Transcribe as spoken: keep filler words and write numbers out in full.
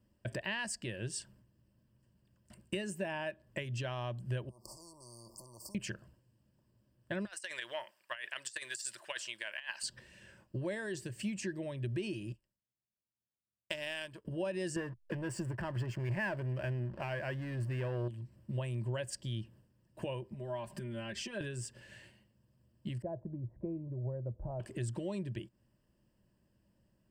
I have to ask is, is that a job that will pay me in the future? And I'm not saying they won't, right? I'm just saying this is the question you've got to ask. Where is the future going to be? And what is it? And this is the conversation we have. And, and I, I use the old Wayne Gretzky quote more often than I should, is you've got to be skating to where the puck is going to be.